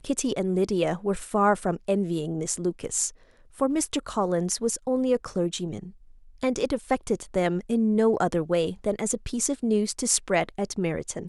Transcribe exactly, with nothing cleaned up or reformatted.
Kitty and Lydia were far from envying Miss Lucas, for Mister Collins was only a clergyman, and it affected them in no other way than as a piece of news to spread at Meryton.